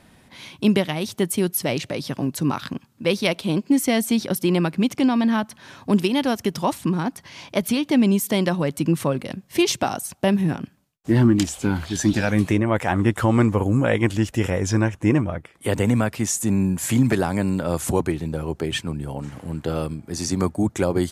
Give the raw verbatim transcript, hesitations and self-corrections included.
im Bereich der C O zwei Speicherung zu machen. Welche Erkenntnisse er sich aus Dänemark mitgenommen hat und wen er dort getroffen hat, erzählt der Minister in der heutigen Folge. Viel Spaß beim Hören. Ja, Herr Minister, wir sind gerade in Dänemark angekommen. Warum eigentlich die Reise nach Dänemark? Ja, Dänemark ist in vielen Belangen äh, Vorbild in der Europäischen Union. Und äh, es ist immer gut, glaube ich,